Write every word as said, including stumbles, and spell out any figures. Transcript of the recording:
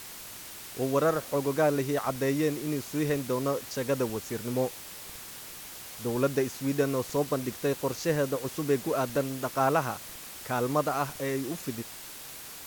oo warar xogogaal leh cadeeyeen inay soo heen doono shaqada wasiirnimo dawladda Sweden oo soo bandhigtay qorshaheeda cusub ee ku aadan dhaqaalaha kaalmada ah ee ay u fidid